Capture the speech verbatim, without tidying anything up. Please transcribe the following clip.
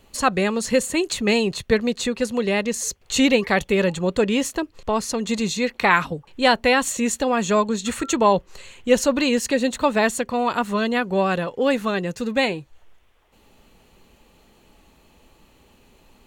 sabemos, recentemente permitiu que as mulheres tirem carteira de motorista, possam dirigir carro e até assistam a jogos de futebol. E é sobre isso que a gente conversa com a Vânia agora. Oi, Vânia, tudo bem?